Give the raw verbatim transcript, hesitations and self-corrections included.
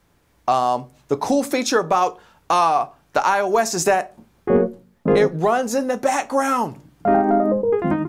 Um, the cool feature about uh, the iOS is that it runs in the background.